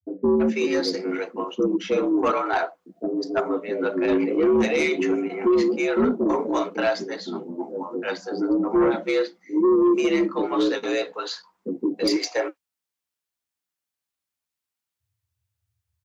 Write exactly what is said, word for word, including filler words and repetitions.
Afilias en reconstrucción coronal. Estamos viendo acá el riñón derecho, el riñón izquierdo, con contrastes, con contrastes de las tomografías. Miren cómo se ve pues el sistema